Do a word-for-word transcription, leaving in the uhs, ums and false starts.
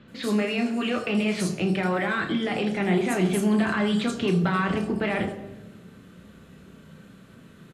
Sume bien, Julio, en eso, en que ahora la, el canal Isabel segunda ha dicho que va a recuperar